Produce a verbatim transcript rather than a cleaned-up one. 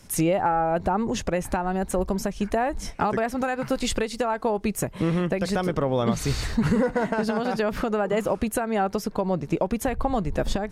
a tam už prestávam ja celkom sa chytať. Alebo tak... ja som to najprv totiž prečítala ako opice. Mm-hmm, takže tak tam to... je problém asi. Takže môžete obchodovať aj s opicami, ale to sú komodity. Opica je komodita však.